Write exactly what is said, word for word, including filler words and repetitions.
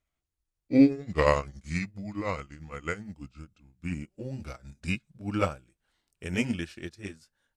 Ungangibulali. In my language it will be ungandibulali. In English it is